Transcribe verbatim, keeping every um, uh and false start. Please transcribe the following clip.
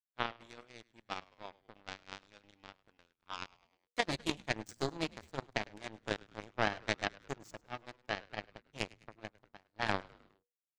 ทาง วี โอ เอ ที่บางกอกคงรายงานเรื่องนี้มาเสนอข่าวเจ้าหน้าที่ขั้นสูงในกระทรวงการเงินเปิดเผยว่าระดับทุนสำรองเงินตราต่างประเทศของรัฐบาลลาว